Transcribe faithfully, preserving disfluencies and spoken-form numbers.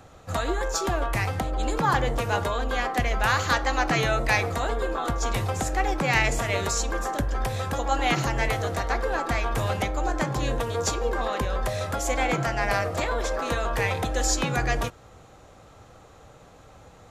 恋落ち妖怪。犬も歩けば棒に当たれば、はたまた妖怪恋にも落ちる。好かれて愛され牛蜜毒。拒め離れと叩くは太鼓。猫股キューブに地味猛量。見せられたなら手を引く妖怪。愛しい我が